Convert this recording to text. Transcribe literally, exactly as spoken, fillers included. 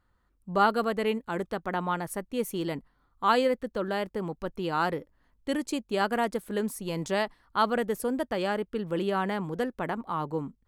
பாகவதரின் அடுத்த படமான சத்யசீலன் (ஆயிரத்து தொள்ளாயிரத்து முப்பத்தி ஆறு) திருச்சி தியாகராஜ ஃபிலிம்ஸ் என்ற அவரது சொந்த தயாரிப்பில் வெளியான முதல் படம் ஆகும்.